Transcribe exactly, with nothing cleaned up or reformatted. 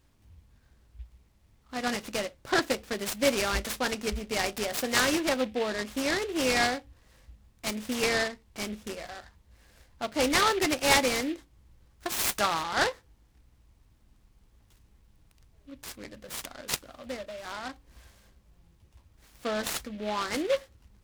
I don't have to get it perfect for this video. I just want to give you the idea. So now you have a border here and here, and here and here. Okay, now I'm going to add in a star. Oops, where did the stars go? There they are. First one.